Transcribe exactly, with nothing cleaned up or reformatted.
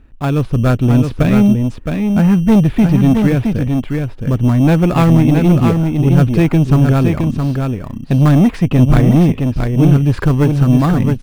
I lost a battle in Spain. in Spain. I have been defeated in Trieste, but my naval army in India will have taken some galleons, and my Mexican pioneers will have discovered some mines.